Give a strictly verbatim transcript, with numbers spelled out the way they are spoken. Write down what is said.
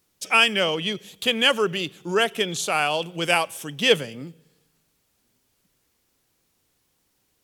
I know you can never be reconciled without forgiving.